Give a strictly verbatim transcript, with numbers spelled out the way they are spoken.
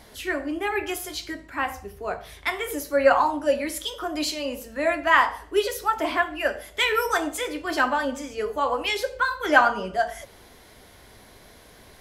True, we never get such good price before. And this is for your own good. Your skin conditioning is very bad. We just want to help you. 但如果你自己不想帮你自己的话，我们也是帮不了你的。